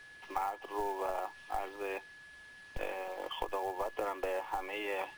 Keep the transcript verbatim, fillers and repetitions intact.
مرد رو و عرض خدا قوت دارم به همه